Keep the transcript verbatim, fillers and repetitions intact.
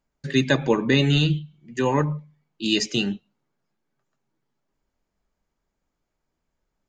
Escrita por Benny, Björk y Sting.